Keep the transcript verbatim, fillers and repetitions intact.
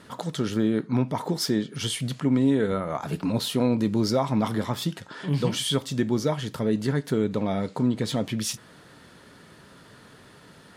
Par contre, je vais, mon parcours, c'est, je suis diplômé euh, avec mention des Beaux-Arts en art graphique. Mmh. Donc, je suis sorti des Beaux-Arts, j'ai travaillé direct dans la communication et la publicité.